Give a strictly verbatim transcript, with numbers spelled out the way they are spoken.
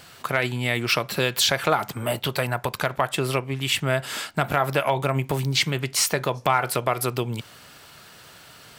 Ukrainie już od trzech lat. My tutaj na Podkarpaciu zrobiliśmy naprawdę ogrom i powinniśmy być z tego bardzo, bardzo dumni.